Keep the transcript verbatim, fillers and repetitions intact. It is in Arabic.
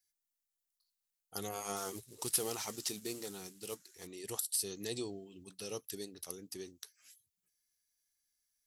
انا من كتر ما انا حبيت البنج انا اتدربت، يعني رحت نادي و- واتدربت بنج، اتعلمت بنج.